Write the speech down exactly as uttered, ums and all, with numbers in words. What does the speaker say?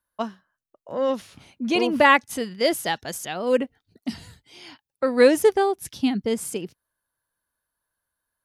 Oof. Getting Oof. back to this episode, Roosevelt's campus safety